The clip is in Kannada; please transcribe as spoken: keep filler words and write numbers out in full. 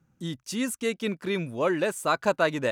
ಈ ಚೀಸ್ ಕೇಕಿನ್ ಕ್ರೀಮ್ ಒಳ್ಳೆ ಸಖತ್ತಾಗಿದೆ.